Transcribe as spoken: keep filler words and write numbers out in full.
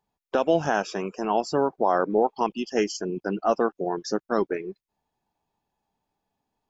Double hashing can also require more computation than other forms of probing.